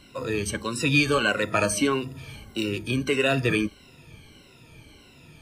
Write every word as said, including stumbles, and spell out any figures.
eh, se ha conseguido la reparación eh, integral de veinte